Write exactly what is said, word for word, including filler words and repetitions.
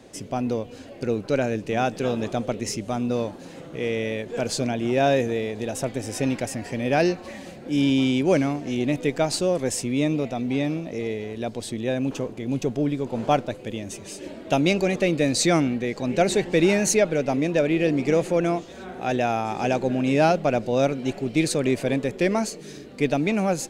Participando productoras del teatro, donde están participando eh, personalidades de, de las artes escénicas en general y bueno, y en este caso recibiendo también eh, la posibilidad de mucho, que mucho público comparta experiencias. También con esta intención de contar su experiencia, pero también de abrir el micrófono a la, a la comunidad para poder discutir sobre diferentes temas que también nos,